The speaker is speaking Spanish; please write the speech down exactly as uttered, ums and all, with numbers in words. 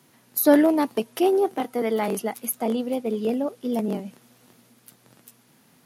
Solo una pequeña parte de la isla está libre del hielo y la nieve.